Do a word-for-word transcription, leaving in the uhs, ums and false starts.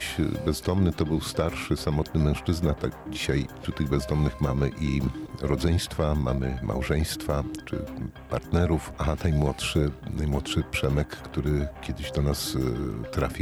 bezdomny to był starszy, samotny mężczyzna. Tak dzisiaj wśród tych bezdomnych mamy i rodzeństwa, mamy małżeństwa czy partnerów, a najmłodszy, najmłodszy Przemek, który kiedyś do nas trafił,